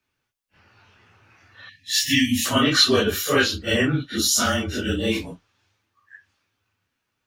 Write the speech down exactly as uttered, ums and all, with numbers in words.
Stereophonics were the first band to sign to the label.